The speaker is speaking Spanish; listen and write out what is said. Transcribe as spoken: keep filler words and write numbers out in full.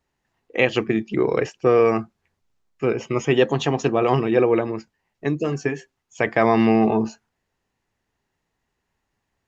Es repetitivo, esto, pues, no sé, ya ponchamos el balón o ya lo volamos. Entonces, sacábamos